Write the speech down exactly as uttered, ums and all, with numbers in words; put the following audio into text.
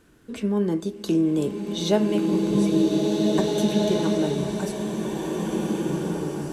Le document n'indique qu'il n'est jamais proposé. Activité normalement associée.